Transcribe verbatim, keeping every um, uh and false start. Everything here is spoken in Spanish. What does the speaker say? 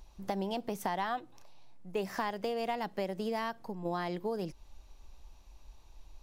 También empezar a dejar de ver a la pérdida como algo del